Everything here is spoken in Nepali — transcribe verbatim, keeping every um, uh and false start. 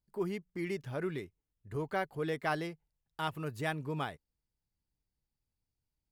कोही पीडितहरूले ढोका खोलेकाले आफ्नो ज्यान गुमाए।